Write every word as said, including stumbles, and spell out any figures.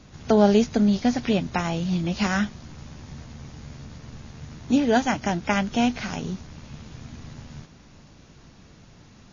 ตัวลิสต์ตรงนี้ก็จะเปลี่ยนไปเห็นไหมคะนี่คือลักษณะการการแก้ไข